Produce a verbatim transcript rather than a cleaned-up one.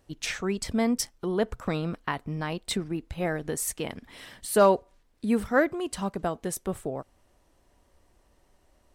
a treatment lip cream at night to repair the skin. So you've heard me talk about this before.